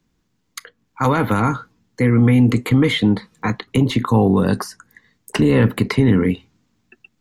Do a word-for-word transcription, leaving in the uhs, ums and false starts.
However, they remained decommissioned at Inchicore Works, clear of catenary.